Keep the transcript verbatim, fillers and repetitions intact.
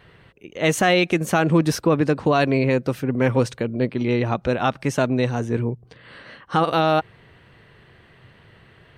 ऐसा एक इंसान हूँ जिसको अभी तक हुआ नहीं है, तो फिर मैं होस्ट करने के लिए यहाँ पर आपके सामने हाजिर हूँ। हाँ,